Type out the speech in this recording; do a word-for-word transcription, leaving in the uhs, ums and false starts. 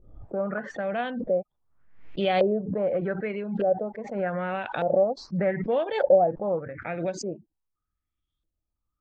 fue a un restaurante y ahí pe- yo pedí un plato que se llamaba arroz del pobre o al pobre, algo así.